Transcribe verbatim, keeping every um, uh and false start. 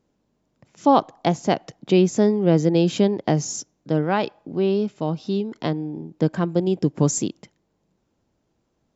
Ford accept Jason resignation as the right way for him and the company to proceed